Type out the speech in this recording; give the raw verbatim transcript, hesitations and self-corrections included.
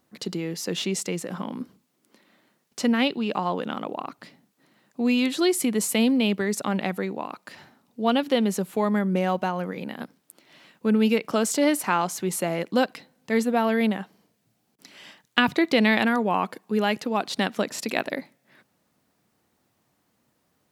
to do, so she stays at home. Tonight, we all went on a walk. We usually see the same neighbors on every walk. One of them is a former male ballerina. When we get close to his house, we say, "Look, there's a ballerina." After dinner and our walk, we like to watch Netflix together.